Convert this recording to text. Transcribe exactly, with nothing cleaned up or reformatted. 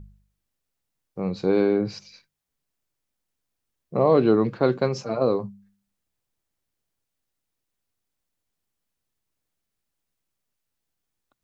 Entonces, no, yo nunca he alcanzado.